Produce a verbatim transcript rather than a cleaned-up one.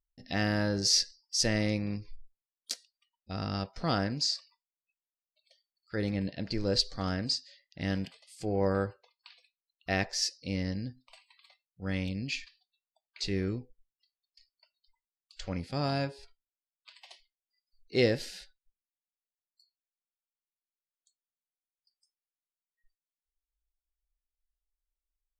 as saying uh, primes, creating an empty list primes, and for x in range to twenty-five, if